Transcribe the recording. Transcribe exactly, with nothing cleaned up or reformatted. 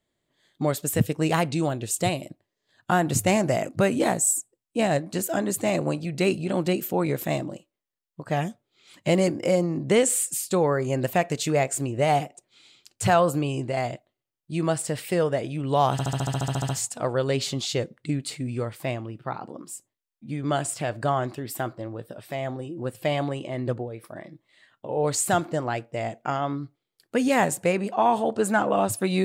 more specifically, I do understand. I understand that. But yes, yeah, just understand when you date, you don't date for your family. Okay? And in, in this story, and the fact that you asked me that tells me that you must have felt that you lost a relationship due to your family problems. You must have gone through something with a family, with family and a boyfriend or something like that. Um, but yes, baby, all hope is not lost for you.